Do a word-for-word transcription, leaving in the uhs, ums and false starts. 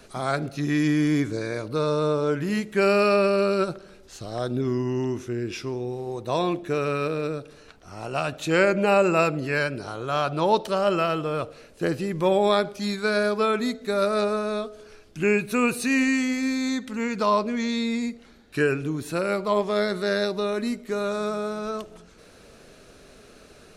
Un petit verre de liqueur, ça nous fait chaud dans le cœur. À la tienne, à la mienne, à la nôtre, à la leur, c'est si bon un petit verre de liqueur. Plus de soucis, plus d'ennui, quelle douceur dans vingt verres de liqueur.